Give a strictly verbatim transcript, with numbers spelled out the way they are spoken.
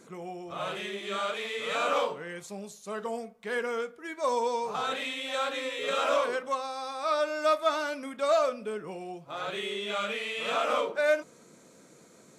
clos. Harry, Harry, Harro. Et son second qui est le plus beau. Harry, Harry, Harro. Elle boit le vin, nous donne de l'eau. Harry, Harry, Harro.